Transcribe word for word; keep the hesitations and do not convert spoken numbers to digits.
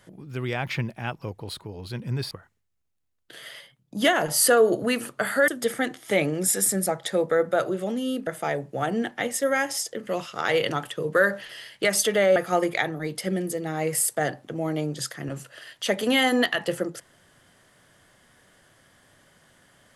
the reaction at local schools in, in this? Yeah, so we've heard of different things since October, but we've only verified one ICE arrest in real high in October. Yesterday, my colleague Anne-Marie Timmons and I spent the morning just kind of checking in at different